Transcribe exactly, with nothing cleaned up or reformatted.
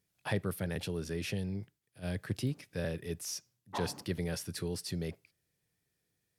hyper-financialization uh, critique, that it's just giving us the tools to make